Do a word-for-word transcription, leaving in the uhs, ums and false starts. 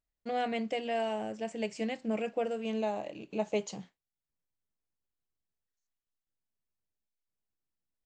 nuevamente las, las elecciones, no recuerdo bien la, la fecha.